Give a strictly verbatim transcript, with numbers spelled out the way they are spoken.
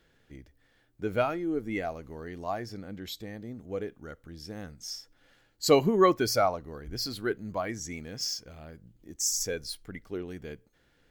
The value of the allegory lies in understanding what it represents. So who wrote this allegory? This is written by Zenos. Uh, it says pretty clearly that